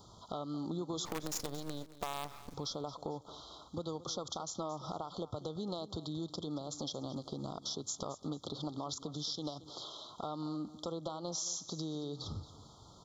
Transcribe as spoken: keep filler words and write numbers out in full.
um, v jugovzhodni Sloveniji pa bo še lahko, bodo še občasno rahle padavine, tudi jutri meja sneženja nekaj na šeststo metrih nadmorske višine. Um, torej danes tudi